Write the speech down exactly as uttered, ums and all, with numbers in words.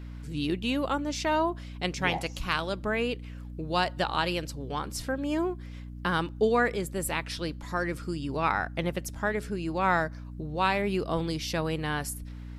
viewed you on the show and trying yes. to calibrate what the audience wants from you? Um, or is this actually part of who you are? And if it's part of who you are, why are you only showing us